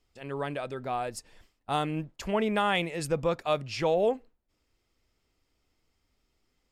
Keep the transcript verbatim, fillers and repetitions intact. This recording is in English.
and to run to other gods. Um, twenty-nine is the book of Joel.